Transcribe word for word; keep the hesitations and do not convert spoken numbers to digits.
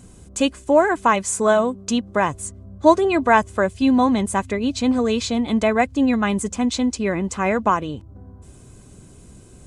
Take four or five slow, deep breaths, holding your breath for a few moments after each inhalation and directing your mind's attention to your entire body.